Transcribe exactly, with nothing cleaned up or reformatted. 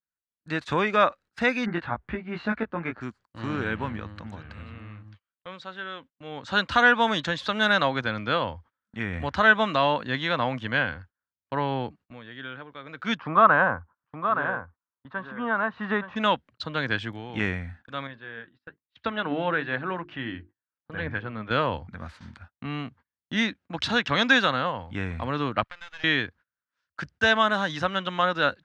이제 저희가 색이 인제 잡히기 시작했던 게 그 그 앨범이었던 것 같아요. 음. 그럼 사실은 뭐 사실 탈 앨범은 이천십삼 년에 나오게 되는데요. 예. 뭐 탈 앨범 나오 얘기가 나온 김에 바로 뭐 얘기를 해 볼까요? 근데 그 중간에 중간에 네. 이천십이 년에 씨제이 튠업 선정이 되시고 예. 그다음에 이제 십삼 년 오월에 이제 헬로 루키 선정이 네. 되셨는데요. 네, 맞습니다. 음, 이 뭐 사실 경연대회잖아요. 예. 아무래도 락 밴드들이 그때만 한 이삼 년 전만 해도